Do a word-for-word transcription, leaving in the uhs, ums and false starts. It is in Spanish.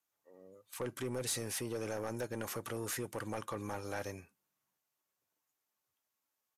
Fue el primer sencillo de la banda que no fue producido por Malcolm McLaren.